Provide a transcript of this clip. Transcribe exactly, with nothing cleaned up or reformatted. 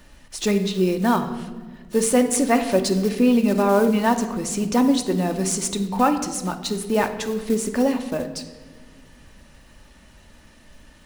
Strangely enough, the sense of effort and the feeling of our own inadequacy damage the nervous system quite as much as the actual physical effort.